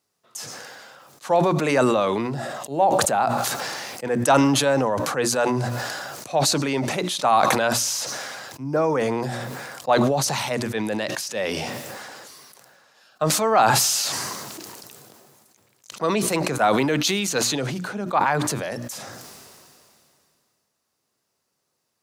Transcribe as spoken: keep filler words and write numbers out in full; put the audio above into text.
Probably alone, locked up in a dungeon or a prison, possibly in pitch darkness, knowing like what's ahead of him the next day. And for us, when we think of that, we know Jesus, you know, he could have got out of it.